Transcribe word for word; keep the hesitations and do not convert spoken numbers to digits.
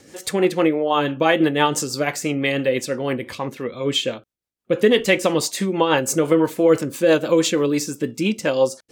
twenty twenty-one, Biden announces vaccine mandates are going to come through OSHA. But then it takes almost two months. November fourth and fifth, OSHA releases the details